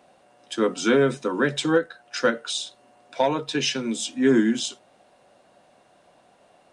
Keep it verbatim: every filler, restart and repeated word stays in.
to observe the rhetoric tricks politicians use